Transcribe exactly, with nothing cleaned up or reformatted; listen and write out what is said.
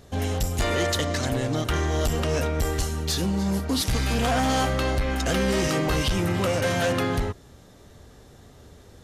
የጨካነ መቃብ ትሙስ ፍቅራ ጠሌ ማይህወት